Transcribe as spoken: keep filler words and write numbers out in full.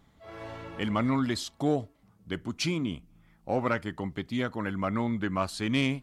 El Manon Lescaut de Puccini, obra que competía con el Manon de Massenet